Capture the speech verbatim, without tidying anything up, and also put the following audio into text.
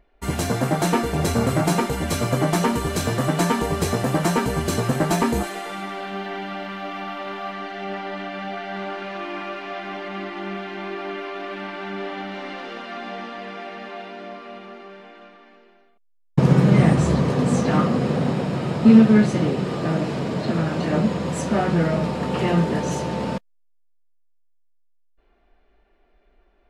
University of Toronto, Scarborough campus.